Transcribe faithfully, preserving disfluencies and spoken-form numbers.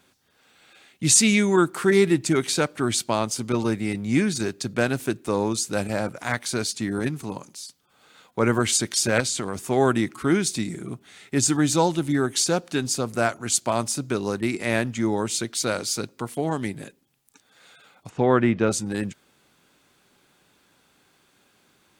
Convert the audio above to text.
You see, you were created to accept a responsibility and use it to benefit those that have access to your influence. Whatever success or authority accrues to you is the result of your acceptance of that responsibility and your success at performing it. Authority doesn't